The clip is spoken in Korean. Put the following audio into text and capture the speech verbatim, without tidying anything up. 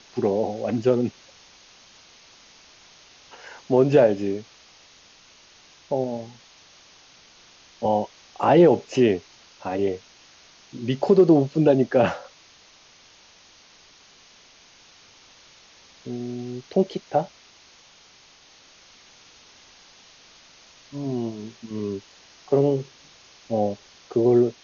불어. 완전 뭔지 알지? 어, 어, 아예 없지. 아예. 리코더도 못 분다니까. 음, 통기타? 음, 음, 그럼, 어, 그걸로